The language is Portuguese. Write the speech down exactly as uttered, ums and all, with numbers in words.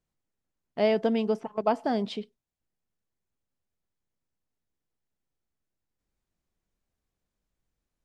É, eu também gostava bastante.